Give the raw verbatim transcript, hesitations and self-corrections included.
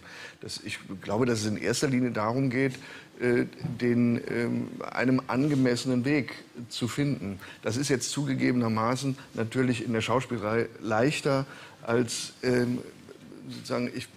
Das, ich glaube, dass es in erster Linie darum geht, den, einem angemessenen Weg zu finden. Das ist jetzt zugegebenermaßen natürlich in der Schauspielerei leichter als, sozusagen, ich